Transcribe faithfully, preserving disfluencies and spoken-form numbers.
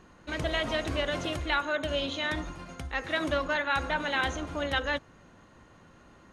मतला जट bureau chief Lahore division अकरम डोगर वापडा मुलाजिम phone लगा